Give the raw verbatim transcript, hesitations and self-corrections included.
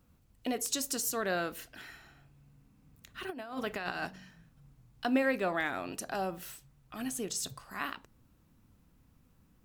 And it's just a sort of, I don't know, like a a merry-go-round of, honestly, just a crap.